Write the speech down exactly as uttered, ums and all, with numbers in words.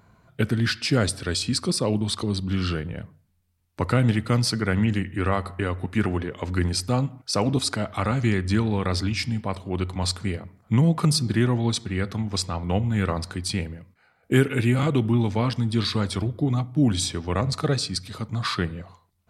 Это лишь часть российско-саудовского сближения. Пока американцы громили Ирак и оккупировали Афганистан, Саудовская Аравия делала различные подходы к Москве, но концентрировалась при этом в основном на иранской теме. Эр-Рияду было важно держать руку на пульсе в иранско-российских отношениях.